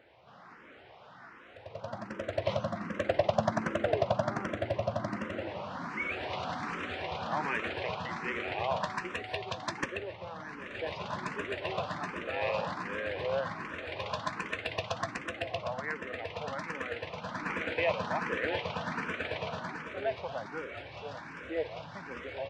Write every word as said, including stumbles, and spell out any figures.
Yeah, I think we'll get that.